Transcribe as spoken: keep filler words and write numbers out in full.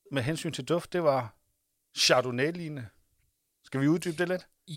med hensyn til duft, det var Chardonnay-lignende. Skal vi uddybe det lidt?